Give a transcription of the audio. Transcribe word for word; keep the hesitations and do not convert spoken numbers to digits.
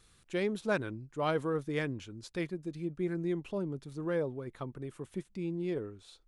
James Lennon, driver of the engine, stated that he had been in the employment of the railway company for fifteen years.